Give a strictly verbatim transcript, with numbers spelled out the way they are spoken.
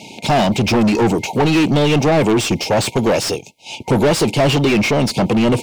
Come to join the over twenty-eight million drivers who trust Progressive. Progressive Casualty Insurance Company and